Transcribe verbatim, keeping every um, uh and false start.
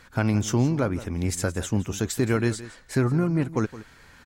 Han In-sung, la viceministra de Asuntos Exteriores, se reunió el miércoles